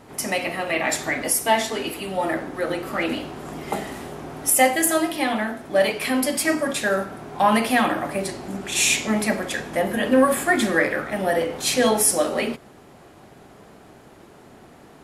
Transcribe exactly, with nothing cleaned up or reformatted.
to making homemade ice cream, especially if you want it really creamy. Set this on the counter, let it come to temperature on the counter, okay, just room temperature. Then put it in the refrigerator and let it chill slowly.